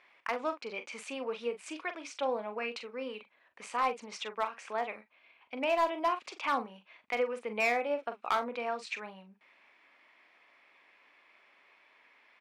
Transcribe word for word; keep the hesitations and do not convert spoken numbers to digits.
I looked at it to see what he had secretly stolen away to read, besides Mister Brock's letter, and made out enough to tell me that it was the narrative of Armadale's dream.